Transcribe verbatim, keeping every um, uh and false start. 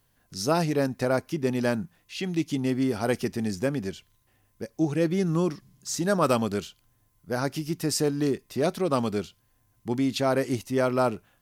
zahiren terakki denilen şimdiki nevi hareketinizde midir? Ve uhrevi nur sinemada mıdır? Ve hakiki teselli tiyatroda mıdır? Bu biçare ihtiyarlar